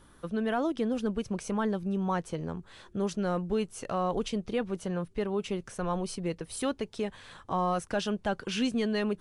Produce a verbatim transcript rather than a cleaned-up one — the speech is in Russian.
В нумерологии нужно быть максимально внимательным, нужно быть э, очень требовательным, в первую очередь, к самому себе. Это все-таки, э, скажем так, жизненная